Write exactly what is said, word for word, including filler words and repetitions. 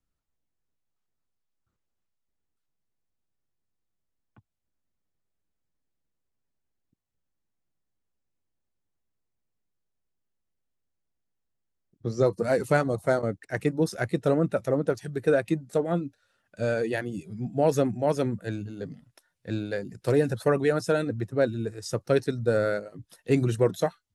بالظبط، أي- فاهمك فاهمك اكيد. بص، اكيد طالما انت طالما انت بتحب كده، اكيد طبعا. آه يعني معظم معظم ال- ال- ال- الطريقه اللي انت بتتفرج بيها مثلا بتبقى السبتايتل ده انجلش برضو، صح؟